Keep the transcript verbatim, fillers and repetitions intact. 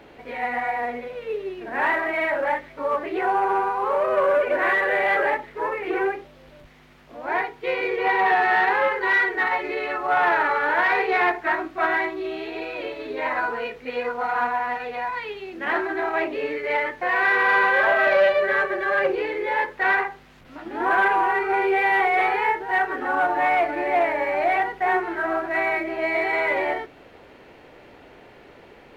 Гарилочку б'ють, гарилочку б'ють, от зелена наливая компания выпивая, на многие лета, на многие лета, много лета, много лета, много лет.